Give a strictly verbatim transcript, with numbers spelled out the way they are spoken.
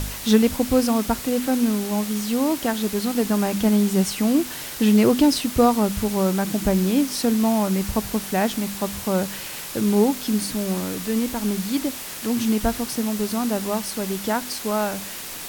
Je les propose en, par téléphone ou en visio car j'ai besoin d'être dans ma canalisation. Je n'ai aucun support pour euh, m'accompagner, seulement euh, mes propres flashs, mes propres euh, mots qui me sont euh, donnés par mes guides. Donc je n'ai pas forcément besoin d'avoir soit des cartes, soit